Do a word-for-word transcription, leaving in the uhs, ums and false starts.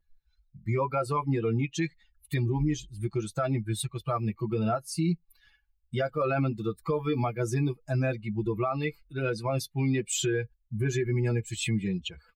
biogazowni rolniczych, w tym również z wykorzystaniem wysokosprawnej kogeneracji, jako element dodatkowy magazynów energii budowlanych realizowanych wspólnie przy wyżej wymienionych przedsięwzięciach.